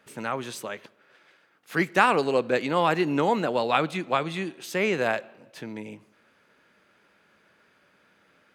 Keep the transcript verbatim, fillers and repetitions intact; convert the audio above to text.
And I was just like freaked out a little bit. You know, I didn't know him that well. Why would you, why would you say that to me?